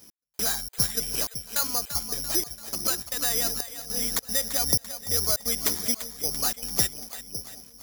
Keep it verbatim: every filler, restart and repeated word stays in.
Nama